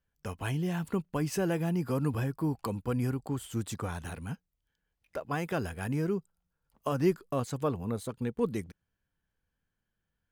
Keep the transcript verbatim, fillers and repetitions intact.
तपाईँले आफ्नो पैसा लगानी गर्नुभएको कम्पनीहरूको सूचीको आधारमा तपाईँका लगानीहरू अधिक असफल हुन सक्ने पो देख्दै